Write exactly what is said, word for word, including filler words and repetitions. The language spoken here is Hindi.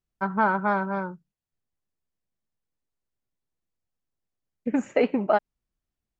हाँ हाँ हाँ। सही बात।